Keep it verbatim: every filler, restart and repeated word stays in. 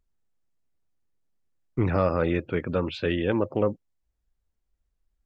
हाँ हाँ, ये तो एकदम सही है। मतलब